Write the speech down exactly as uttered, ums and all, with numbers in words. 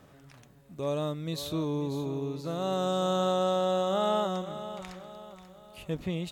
دارم میسوزم که پیش